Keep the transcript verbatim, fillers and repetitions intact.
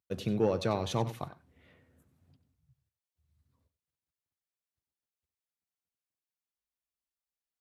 听过叫 Shopify。